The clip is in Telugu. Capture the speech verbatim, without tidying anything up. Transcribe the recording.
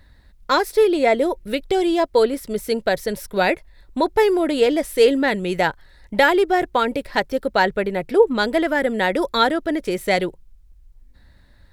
ఆస్ట్రేలియాలో, Victoria police missing persons squad, ముప్పై మూడు ఏళ్ల సేల్మ్యాన్ మీద, డాలిబార్ పాంటిక్ హత్యకు పాల్పడినట్లు మంగళవారం నాడు ఆరోపణ చేశారు.